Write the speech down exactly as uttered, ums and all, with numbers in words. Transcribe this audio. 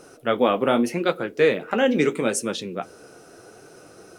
라고 아브라함이 생각할 때 하나님이 이렇게 말씀하시는 거야.